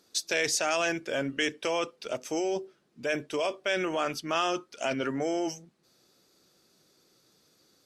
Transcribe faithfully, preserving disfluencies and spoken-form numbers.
stay silent and be thought a fool, than to open one's mouth and remove